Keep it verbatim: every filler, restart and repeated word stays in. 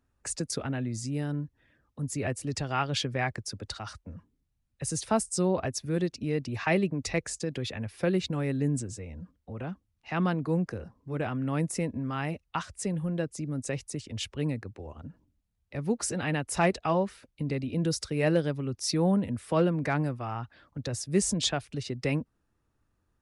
Texte zu analysieren und sie als literarische Werke zu betrachten. Es ist fast so, als würdet ihr die heiligen Texte durch eine völlig neue Linse sehen, oder? Hermann Gunkel wurde am neunzehnten Mai achtzehnhundertsiebenundsechzig in Springe geboren. Er wuchs in einer Zeit auf, in der die industrielle Revolution in vollem Gange war und das wissenschaftliche Denken